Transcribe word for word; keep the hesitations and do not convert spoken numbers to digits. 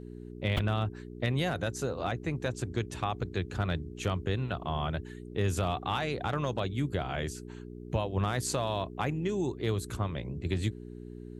And uh, and yeah, that's a, I think that's a good topic to kind of jump in on. Is uh, I I don't know about you guys, but when I saw, I knew it was coming because you